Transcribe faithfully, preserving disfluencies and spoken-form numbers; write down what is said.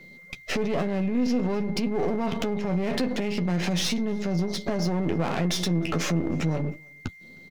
Für die Analyse wurden die Beobachtungen verwertet, welche bei verschiedenen Versuchspersonen übereinstimmend gefunden wurden.